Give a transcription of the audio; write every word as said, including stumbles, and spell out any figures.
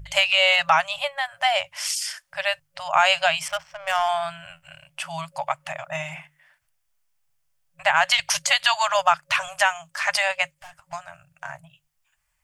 되게 많이 했는데 그래도 아이가 있었으면 좋을 것 같아요. 네. 근데 아직 구체적으로 막 당장 가져야겠다 그거는 아니.